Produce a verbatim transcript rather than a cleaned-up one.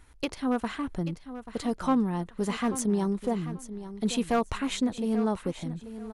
It however happened it, however, that her comrade was a handsome young Fleming, and she fell passionately in love with him.